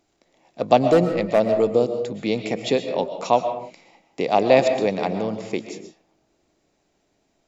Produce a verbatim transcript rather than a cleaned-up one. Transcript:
Abandoned and vulnerable to being captured or caught, they are left to an unknown fate.